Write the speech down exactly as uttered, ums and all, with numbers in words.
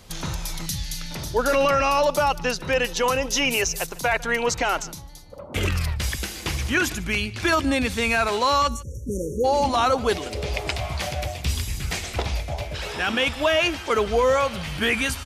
We're gonna learn all about this bit of joining genius at the factory in Wisconsin. Used to be building anything out of logs, a whole lot of whittling. Now make way for the world's biggest